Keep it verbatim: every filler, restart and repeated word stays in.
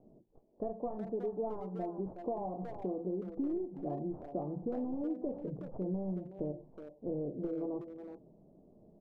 Per quanto riguarda il discorso dei P, l'ho visto ampiamente, semplicemente eh, vengono